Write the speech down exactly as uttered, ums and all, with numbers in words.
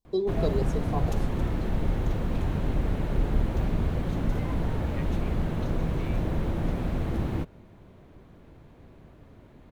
¿Te gustaría ser famoso?